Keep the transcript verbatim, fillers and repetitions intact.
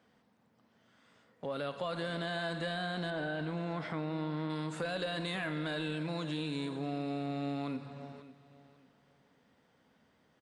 وَلَقَدْ نَادَانَا نُوحٌ فَلَنِعْمَ الْمُجِيبُونَ